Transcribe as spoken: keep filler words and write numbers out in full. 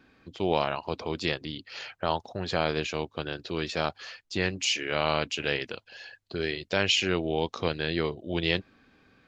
做啊，然后投简历，然后空下来的时候可能做一下兼职啊之类的。对，但是我可能有五年